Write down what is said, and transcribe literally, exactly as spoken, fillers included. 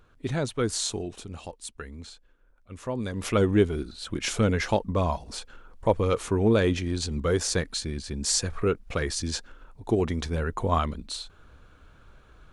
It has both salt and hot springs, and from them flow rivers which furnish hot baths, proper for all ages and both sexes in separate places according to their requirements.